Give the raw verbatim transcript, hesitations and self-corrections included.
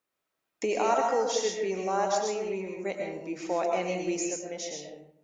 The article should be largely rewritten before any resubmission.